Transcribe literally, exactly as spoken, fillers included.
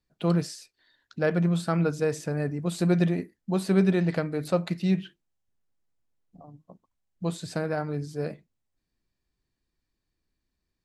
توريس. اللعيبه دي بص عامله ازاي السنه دي. بص بدري، بص بدري اللي كان بيتصاب كتير. بص السنه دي عامل ازاي.